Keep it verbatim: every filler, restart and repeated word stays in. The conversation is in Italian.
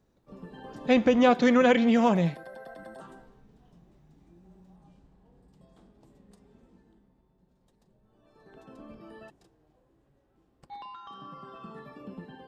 È impegnato in una riunione.